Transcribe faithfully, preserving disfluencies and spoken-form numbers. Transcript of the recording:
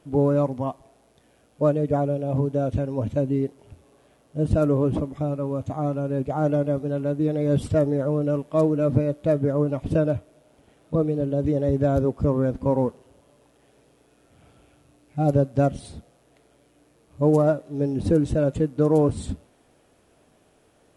ويرضى، وأن يجعلنا هداة مهتدين. نسأله سبحانه وتعالى أن يجعلنا من الذين يستمعون القول فيتبعون أحسنه، ومن الذين إذا ذكروا يذكرون. هذا الدرس هو من سلسلة الدروس